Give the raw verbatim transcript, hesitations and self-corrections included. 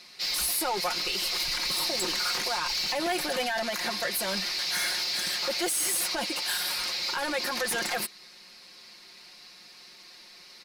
So bumpy. Holy crap. I like living out of my comfort zone. But this is like out of my comfort zone every